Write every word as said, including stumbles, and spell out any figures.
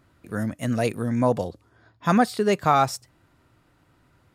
Lightroom in Lightroom Mobile. How much do they cost?